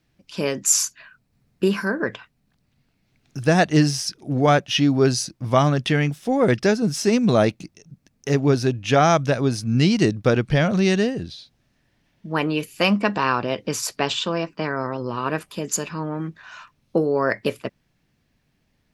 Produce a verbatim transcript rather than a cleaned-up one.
kids be heard. That is what she was volunteering for. It doesn't seem like it was a job that was needed, but apparently it is. When you think about it, especially if there are a lot of kids at home, or if the